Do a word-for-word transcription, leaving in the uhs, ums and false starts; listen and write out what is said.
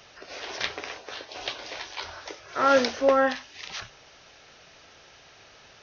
Oh, before